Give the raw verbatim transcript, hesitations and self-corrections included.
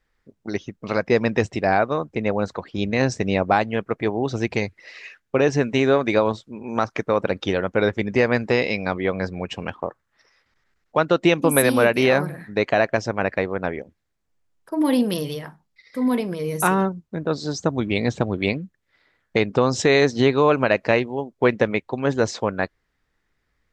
legi- relativamente estirado, tenía buenos cojines, tenía baño el propio bus, así que por ese sentido, digamos, más que todo tranquilo, ¿no? Pero definitivamente en avión es mucho mejor. ¿Cuánto tiempo Y me sí, te demoraría ahorra. de Caracas a Maracaibo en avión? Como hora y media. Como hora y media, Ah, sí. entonces está muy bien, está muy bien. Entonces llego al Maracaibo, cuéntame, ¿cómo es la zona?